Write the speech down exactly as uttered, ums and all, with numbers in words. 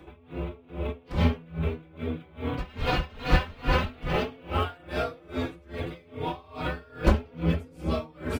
I know who's drinking water. It's a slower